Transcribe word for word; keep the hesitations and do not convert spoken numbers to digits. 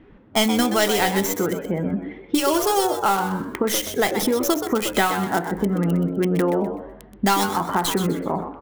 and nobody understood him. He also um pushed like he also pushed down a freaking window down our classroom before.